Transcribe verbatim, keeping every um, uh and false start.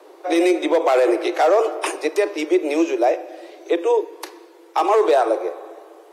Clinic দিব পাৰে নেকি? কাৰণ যেতিয়া টিভিত নিউজ ওলায় এইটো আমাৰো বেয়া লাগে।